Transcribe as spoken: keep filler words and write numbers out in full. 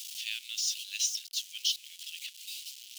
Fairness lässt zu wünschen übrig.